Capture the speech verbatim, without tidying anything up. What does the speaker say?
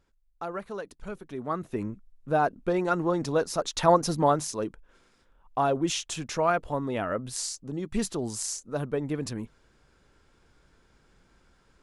I recollect perfectly one thing, that being unwilling to let such talents as mine sleep, I wished to try upon the Arabs the new pistols that had been given to me.